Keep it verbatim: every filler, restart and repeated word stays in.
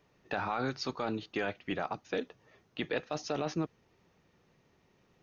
Der Hagelzucker nicht direkt wieder abfällt, gib etwas zerlassene